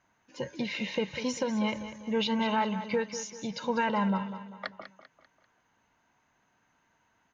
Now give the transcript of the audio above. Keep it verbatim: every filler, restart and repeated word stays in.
y fut fait prisonnier, le général Goetz y trouva la mort.